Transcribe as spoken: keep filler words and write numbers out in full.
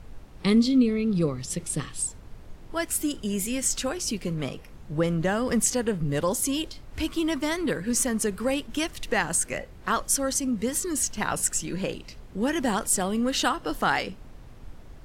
Engineering your success. What's the easiest choice you can make? Window instead of middle seat? Picking a vendor who sends a great gift basket? Outsourcing business tasks you hate? What about selling with Shopify?